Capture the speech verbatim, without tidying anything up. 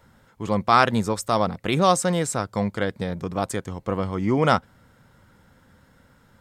Už len pár dní zostáva na prihlásenie sa, konkrétne do dvadsiateho prvého júna.